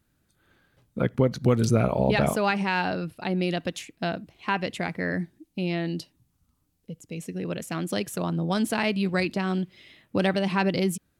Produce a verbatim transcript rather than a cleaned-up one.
Like what, what is that all yeah, about? Yeah. So I have, I made up a, tr- a habit tracker, and it's basically what it sounds like. So on the one side, you write down whatever the habit is.